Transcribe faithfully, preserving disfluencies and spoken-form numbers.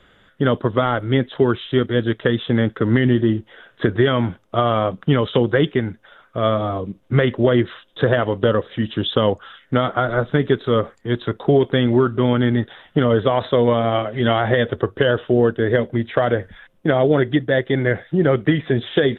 you know, provide mentorship, education, and community to them, uh, you know, so they can uh, make way to have a better future. So, you know, I, I think it's a it's a cool thing we're doing, and you know, it's also, uh, you know, I had to prepare for it to help me try to, you know, I want to get back in the, you know, decent shape